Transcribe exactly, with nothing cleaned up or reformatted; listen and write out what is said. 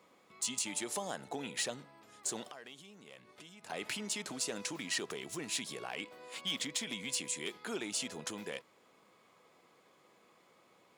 及解决方案供应商。从二零一一年第一台拼接图像处理设备问世以来，一直致力于解决各类系统中的